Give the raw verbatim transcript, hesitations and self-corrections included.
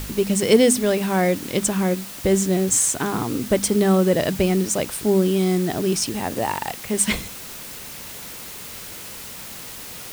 because it is really hard. It's a hard business, um, but to know that a band is like fully in, at least you have that, because